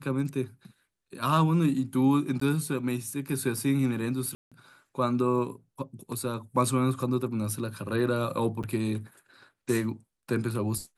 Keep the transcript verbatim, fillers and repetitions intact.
Básicamente. Ah, bueno, y tú, entonces eh, me dijiste que estudiaste ingeniería industrial. ¿Cuándo, cu- o sea, más o menos cuándo terminaste la carrera o porque te, te empezó a gustar?